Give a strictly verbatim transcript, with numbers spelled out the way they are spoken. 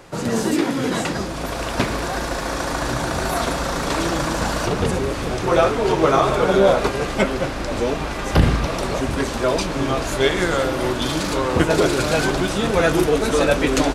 Voilà, nous revoilà. Euh, bon, je suis président, nous avons fait euh, nos livres. La deuxième, voilà, de Bretagne, c'est la pétanque.